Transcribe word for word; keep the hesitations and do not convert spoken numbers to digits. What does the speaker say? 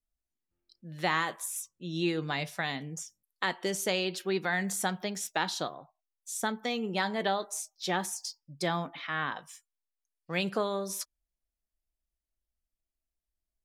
That's you, my friend. At this age, we've earned something special, something young adults just don't have. Wrinkles,